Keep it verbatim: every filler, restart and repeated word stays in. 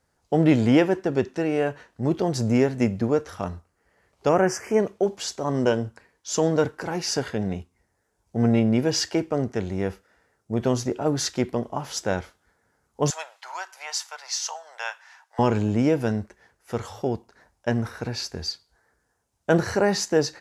Om die lewe te betree, moet ons deur die dood gaan. Daar is geen opstanding sonder kruisiging nie. Om in die nuwe skepping te leef, moet ons die ou skepping afsterf. Ons moet dood wees vir die sonde, maar lewend vir God in Christus. In Christus